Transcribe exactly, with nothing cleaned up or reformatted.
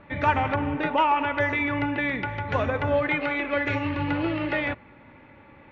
கடலுண்டு வானவெளியுண்டு பல கோடி உயிர்கள் இங்குண்டு